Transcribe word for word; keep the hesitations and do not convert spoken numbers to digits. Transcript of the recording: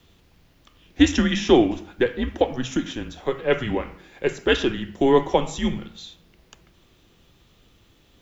History shows that import restrictions hurt everyone, especially poorer consumers.